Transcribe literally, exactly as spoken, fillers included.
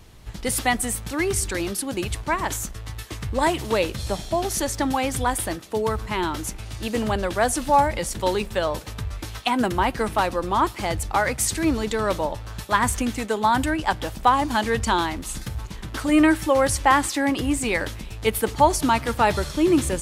Dispenses three streams with each press. Lightweight, the whole system weighs less than four pounds, even when the reservoir is fully filled. And the microfiber mop heads are extremely durable, lasting through the laundry up to five hundred times. Cleaner floors faster and easier. It's the Pulse Microfiber Cleaning System